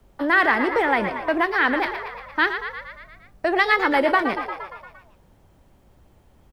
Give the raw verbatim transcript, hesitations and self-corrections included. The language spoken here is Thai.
หน้าด่านี่เป็นอะไรเนี่ยเป็นพนักงานมั้ยเนี่ยฮะเป็นพนักงานทำอะไรได้บ้างเนี่ย